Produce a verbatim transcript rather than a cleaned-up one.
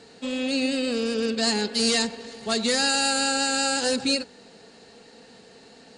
باقية وجاء فرعون